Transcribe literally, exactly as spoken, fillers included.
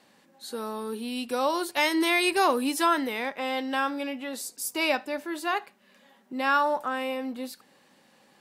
So he goes, and there you go. He's on there, and now I'm going to just stay up there for a sec. Now I am just...